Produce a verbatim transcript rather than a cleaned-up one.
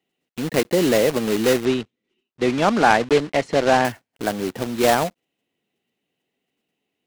những thầy tế lễ và người Lê-vi đều nhóm lại bên Ezra là người thông giáo.